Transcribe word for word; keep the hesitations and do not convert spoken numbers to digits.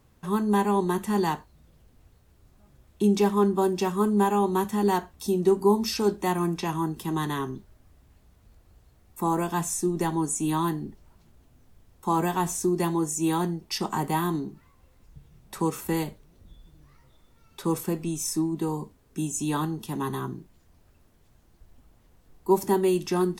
جهان مرا مطلب، این جهان وان جهان مرا مطلب، کین دو گم شد در آن جهان که منم. فارغ از سودم و زیان، فارغ از سودم و زیان چو عدم. طرفه طرفه بی سود و بی زیان که منم. گفتم ای جان